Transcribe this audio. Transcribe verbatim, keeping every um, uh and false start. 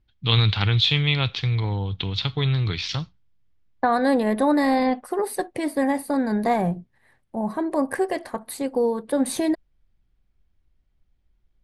너는 다른 취미 같은 거 또 찾고 있는 거 있어? 나는 예전에 크로스핏을 했었는데, 어, 한번 크게 다치고 좀 쉬는